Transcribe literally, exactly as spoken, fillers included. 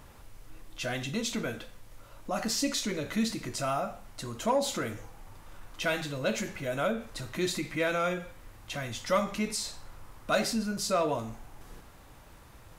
Change an instrument, like a six-string acoustic guitar to a twelve-string. Change an electric piano to acoustic piano. Change drum kits, basses and so on.